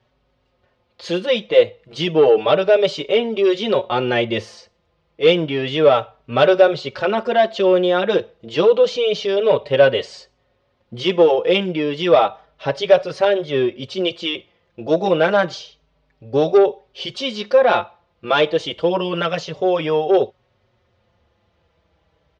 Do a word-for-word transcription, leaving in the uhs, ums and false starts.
続いて、次房丸亀市遠隆寺の案内です。遠隆寺は丸亀市金倉町にある浄土真宗の寺です。次房遠隆寺ははちがつさんじゅういちにちごごしちじ、ごごしちじから毎年灯籠流し法要を